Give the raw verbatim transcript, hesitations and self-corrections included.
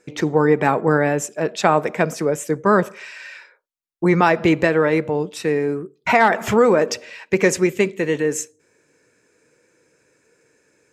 to worry about, whereas a child that comes to us through birth, we might be better able to parent through it because we think that it is